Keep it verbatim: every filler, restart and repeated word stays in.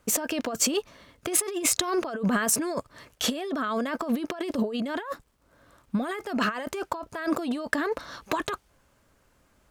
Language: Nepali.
सकेपछि त्यसरी स्टम्पहरू भाँच्नु खेल भावनाको विपरीत होइन र? मलाई त भारतीय कप्तानको यो काम पटक्कै